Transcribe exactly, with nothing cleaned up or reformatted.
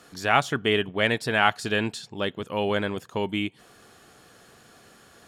exacerbated when it's an accident, like with Owen and with Kobe.